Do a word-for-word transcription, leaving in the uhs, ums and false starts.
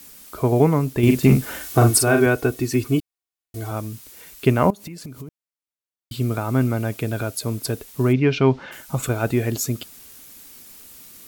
Corona und Dating waren zwei Wörter, die sich nicht haben. Genau aus diesen Gründen ich im Rahmen meiner Generation Z Radioshow auf Radio Helsinki